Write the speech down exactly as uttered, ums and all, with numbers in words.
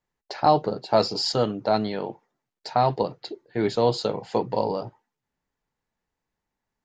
Talbot has a son Daniel Talbot who is also a footballer.